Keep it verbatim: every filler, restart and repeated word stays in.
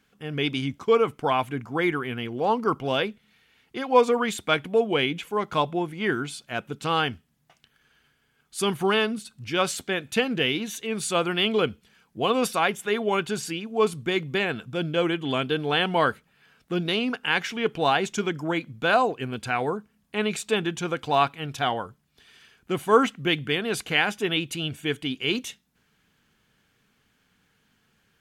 and maybe he could have profited greater in a longer play, it was a respectable wage for a couple of years at the time. Some friends just spent ten days in southern England. One of the sights they wanted to see was Big Ben, the noted London landmark. The name actually applies to the great bell in the tower and extended to the clock and tower. The first Big Ben is cast in eighteen fifty-eight.